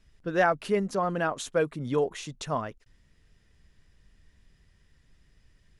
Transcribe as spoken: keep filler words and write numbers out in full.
but thou kent I'm an outspoken Yorkshire type.